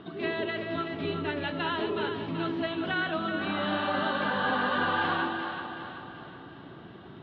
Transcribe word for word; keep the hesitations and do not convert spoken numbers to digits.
Mujeres nos quitan la calma, nos sembraron miedo.